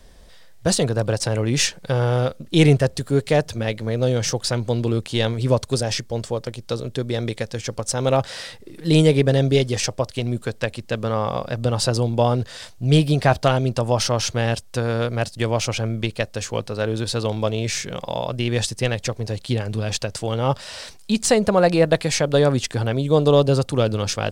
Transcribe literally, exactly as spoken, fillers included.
Beszéljünk a Debrecenről is. Érintettük őket, meg, meg nagyon sok szempontból ők ilyen hivatkozási pont voltak itt az többi en bé kettes csapat számára. Lényegében en bé egyes csapatként működtek itt ebben a, ebben a szezonban. Még inkább talán, mint a Vasas, mert, mert ugye a Vasas en bé kettes volt az előző szezonban is. A dé vé es té tényleg csak mint egy kirándulást tett volna. Itt szerintem a legérdekesebb, de javíts ki, ha nem így gondolod, ez a tulajdonosváltás